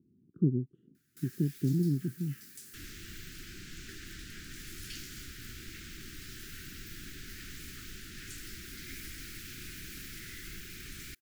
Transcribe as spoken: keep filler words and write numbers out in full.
Courage, he said, bending over her.